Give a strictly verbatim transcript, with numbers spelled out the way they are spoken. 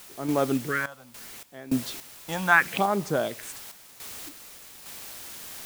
unleavened bread. And, and in that context,